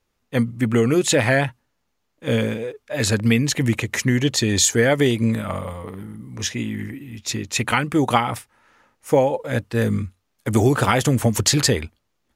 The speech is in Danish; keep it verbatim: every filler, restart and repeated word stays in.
jamen, vi bliver nødt til at have øh, altså et menneske, vi kan knytte til Sværvæggen og måske til, til Grandbiograf, for at, øh, at vi overhovedet kan rejse nogen form for tiltale.